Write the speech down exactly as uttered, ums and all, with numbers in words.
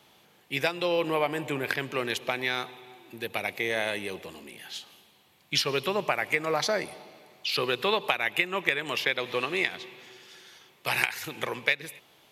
Y dando nuevamente un ejemplo en España de para qué hay autonomías. Y sobre todo, ¿para qué no las hay? Sobre todo, ¿para qué no queremos ser autonomías? Para romper